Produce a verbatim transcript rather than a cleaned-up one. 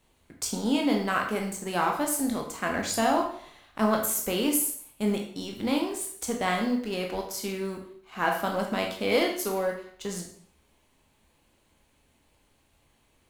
routine and not get into the office until ten or so. I want space in the evenings to then be able to have fun with my kids or just